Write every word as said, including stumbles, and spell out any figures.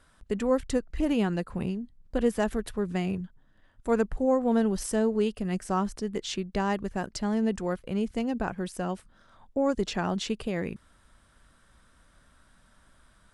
The dwarf took pity on the queen, but his efforts were vain, for the poor woman was so weak and exhausted that she died without telling the dwarf anything about herself or the child she carried.